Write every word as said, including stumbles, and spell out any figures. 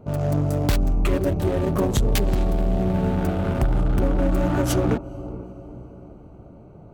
que me quiere consumir. No me dejes solo.